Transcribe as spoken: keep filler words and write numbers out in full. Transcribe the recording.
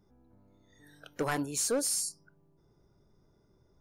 Tuhan Yesus